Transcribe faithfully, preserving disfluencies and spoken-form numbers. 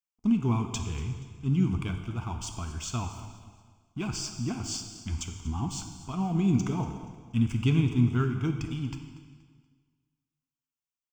Let me go out today, and you look after the house by yourself." "Yes, yes," answered the mouse, "by all means go, and if you get anything very good to eat,